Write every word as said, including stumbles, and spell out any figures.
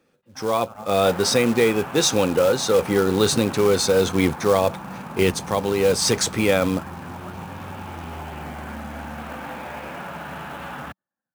drop uh, the same day that this one does. So if you're listening to us as we've dropped, it's probably a six p.m.